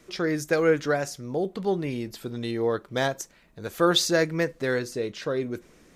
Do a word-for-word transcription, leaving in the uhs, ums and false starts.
trades that would address multiple needs for the New York Mets. In the first segment, there is a trade with